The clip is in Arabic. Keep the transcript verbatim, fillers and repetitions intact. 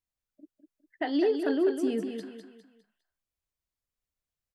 خليه خلوه يطير.